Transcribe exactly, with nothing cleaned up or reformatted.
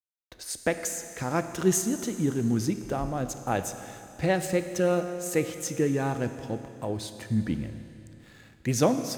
Spex charakterisierte ihre Musik damals als perfekter sechziger Jahre Pop aus Tübingen. Die Songs